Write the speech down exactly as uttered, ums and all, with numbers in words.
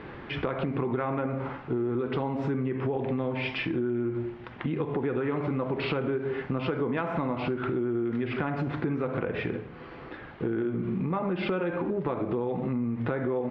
takim programem leczącym niepłodność i odpowiadającym na potrzeby naszego miasta, naszych mieszkańców w tym zakresie. Mamy szereg uwag do tego